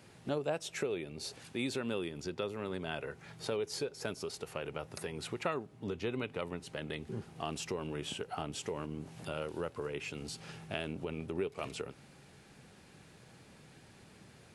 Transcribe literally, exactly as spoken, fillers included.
No, that's trillions. These are millions. It doesn't really matter. So it's senseless to fight about the things which are legitimate government spending mm. on storm on storm uh, reparations, and when the real problems are